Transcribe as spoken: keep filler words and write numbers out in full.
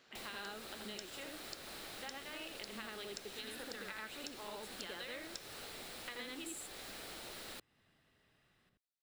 have a night shift that night and have like the chance that they're actually all together. And then he's